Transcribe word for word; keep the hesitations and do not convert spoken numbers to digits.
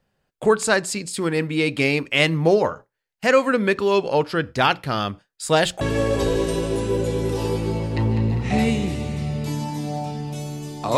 courtside seats to an N B A game, and more. Head over to MichelobUltra.com slash... Hey.